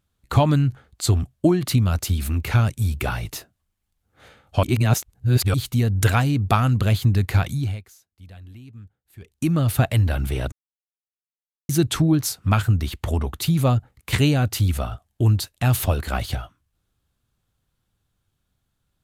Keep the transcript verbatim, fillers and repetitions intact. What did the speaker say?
Kommen zum ultimativen K I-Guide. Heute erst stelle ich dir drei bahnbrechende K I-Hacks, die dein Leben für immer verändern werden. Diese Tools machen dich produktiver, kreativer und erfolgreicher.